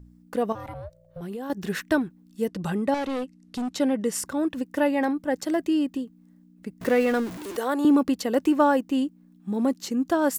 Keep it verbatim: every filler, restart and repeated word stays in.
शुक्रवासरे मया दृष्टं यत् भण्डारे किञ्चन डिस्कौण्ट् विक्रयणं प्रचलति इति। विक्रयणम् इदानीमपि चलति वा इति मम चिन्ता अस्ति।